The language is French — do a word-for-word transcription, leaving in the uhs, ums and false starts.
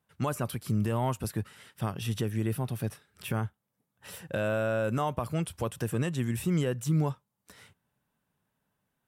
Moi, c'est un truc qui me dérange parce que, enfin, j'ai déjà vu Elephant en fait, tu vois. Euh, non, par contre, pour être tout à fait honnête, j'ai vu le film il y a dix mois.